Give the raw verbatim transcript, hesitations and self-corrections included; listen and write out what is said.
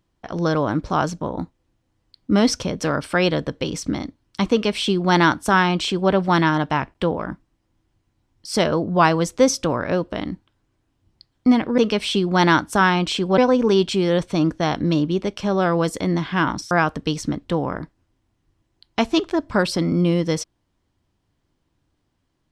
a little implausible. Most kids are afraid of the basement. I think if she went outside, she would have went out a back door. So why was this door open? And then I think if she went outside, she would really lead you to think that maybe the killer was in the house or out the basement door. I think the person knew this.